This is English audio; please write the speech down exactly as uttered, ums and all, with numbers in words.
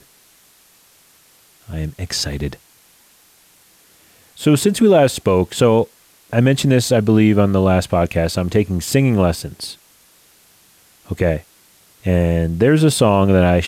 I am excited. So since we last spoke, so I mentioned this, I believe, on the last podcast. I'm taking singing lessons. Okay. And there's a song that I